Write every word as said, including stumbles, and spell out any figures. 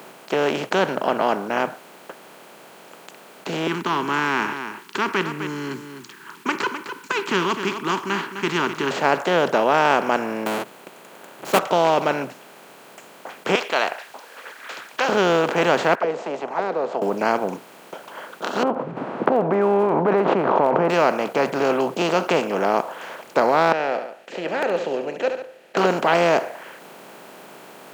เจออีเกิลอ่อนๆนะครับทีมต่อมาก็เป็นมันก็ไม่เจอว่าพลิกล็อกนะคือที่เราเจอชาร์เจอร์แต่ว่ามันสกอร์มันพลิกกันแหละก็คือเพเทอร์ชนะไปสี่สิบห้าต่อศูนย์นะครับผมคือผู้บิลเบเลชิกของเพเทอร์เนี่ยแกเรือลูกี้ก็เก่งอยู่แล้วแต่ว่าสี่สิบห้าต่อศูนย์มันก็เกินไปอ่ะ